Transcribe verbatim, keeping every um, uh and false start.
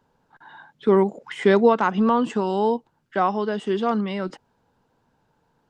就是学过打乒乓球，然后在学校里面有